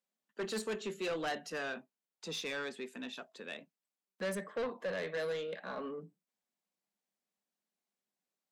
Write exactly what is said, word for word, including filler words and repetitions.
but just what you feel led to to share as we finish up today. There's a quote that I really um,